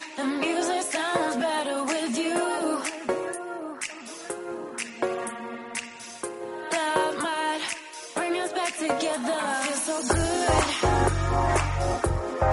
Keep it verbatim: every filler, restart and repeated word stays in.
The music sounds better with you. That might bring us back together. I feel so good.